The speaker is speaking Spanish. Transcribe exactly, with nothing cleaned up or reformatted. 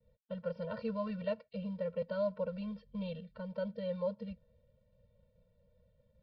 El personaje Bobby Black es interpretado por Vince Neil, cantante de Motley Crue.